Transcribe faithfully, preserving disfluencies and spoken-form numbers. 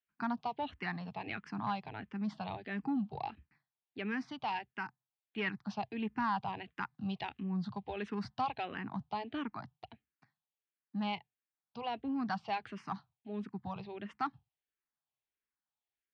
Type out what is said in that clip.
kannattaa pohtia niitä tämän jakson aikana, että mistä ne oikein kumpuaa. Ja myös sitä, että tiedätkö sä ylipäätään, että mitä muun sukupuolisuus tarkalleen ottaen tarkoittaa. Me tullaan puhumaan tässä jaksossa muun sukupuolisuudesta.